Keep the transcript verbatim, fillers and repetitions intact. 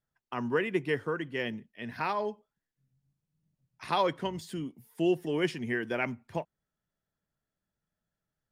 I'm ready to get hurt again. And how how it comes to full fruition here that I'm